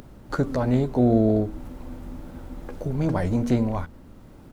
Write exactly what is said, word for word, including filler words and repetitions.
คือตอนนี้กูกูไม่ไหวจริงๆว่ะ